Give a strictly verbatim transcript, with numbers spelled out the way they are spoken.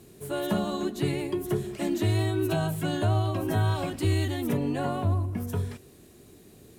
Buffalo jeans and Jim Buffalo. Now didn't you know?